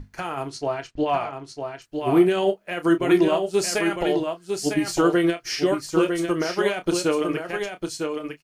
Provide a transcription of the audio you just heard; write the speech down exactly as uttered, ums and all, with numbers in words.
com slash blog slash blog. We know everybody we loves know a sample. Loves a we'll sample. Be serving up short we'll clips from every episode on the every episode on the